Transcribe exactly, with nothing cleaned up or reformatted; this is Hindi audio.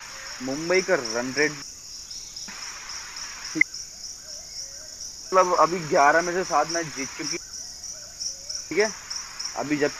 मुंबई का रन रेट मतलब अभी ग्यारह में से सात मैच जीत चुकी, ठीक है। अभी जब